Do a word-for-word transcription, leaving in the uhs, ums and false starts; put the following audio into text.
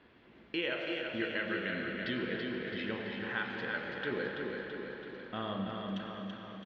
if you're ever going to do it, because you don't have to ever do it, um,